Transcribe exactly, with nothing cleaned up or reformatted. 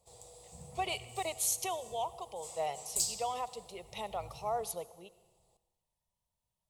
But it, but it's still walkable then, so you don't have to depend on cars like we